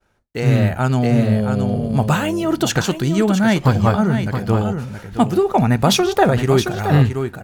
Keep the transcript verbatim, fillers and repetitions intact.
で、あのーあのーまあ、場合によるとしかちょっと言いようがないところもあるんだけど、まあ、武道館はね場所自体は広いから、